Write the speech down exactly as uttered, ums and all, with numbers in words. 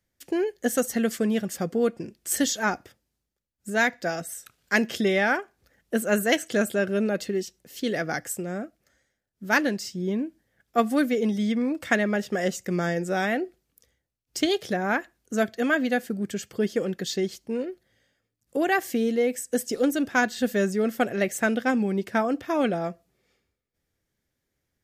ist das Telefonieren verboten. Zisch ab. Sag das. An Claire ist als Sechsklässlerin natürlich viel erwachsener. Valentin, obwohl wir ihn lieben, kann er manchmal echt gemein sein. Thekla sorgt immer wieder für gute Sprüche und Geschichten. Oder Felix ist die unsympathische Version von Alexandra, Monika und Paula.